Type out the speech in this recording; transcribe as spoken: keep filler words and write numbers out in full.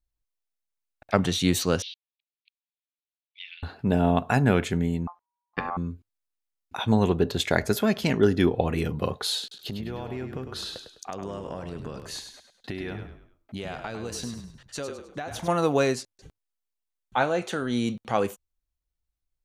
I'm just useless. No, I know what you mean. Um, I'm a little bit distracted. That's why I can't really do audiobooks. Can you do audiobooks? I love audiobooks. Do you? Yeah, I listen. So that's one of the ways I like to read probably